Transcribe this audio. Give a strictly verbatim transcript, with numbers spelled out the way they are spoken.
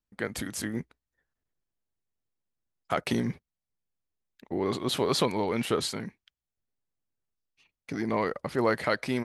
Gentutu, Hakeem. Well, this, this one, this one's a little interesting because you know I feel like Hakeem